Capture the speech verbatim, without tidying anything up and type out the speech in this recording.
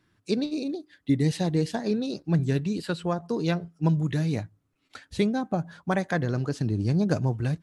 Ini ini di desa-desa ini menjadi sesuatu yang membudaya. Sehingga apa? Mereka dalam kesendiriannya nggak mau belajar.